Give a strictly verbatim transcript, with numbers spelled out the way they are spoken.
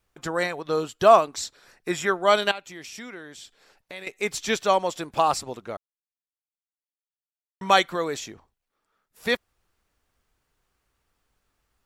Durant with those dunks is you're running out to your shooters, and it's just almost impossible to guard. Micro issue.